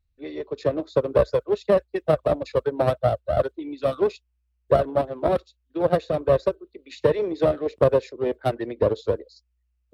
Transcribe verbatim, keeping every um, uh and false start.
یک و چهل و نه درصد رشد کرد که تقریبا مشابه ماه قبل. البته این میزان رشد در ماه مارس دو و هشت درصد بود که بیشترین میزان رشد بعد از شروع پاندمیک در استرالیا است.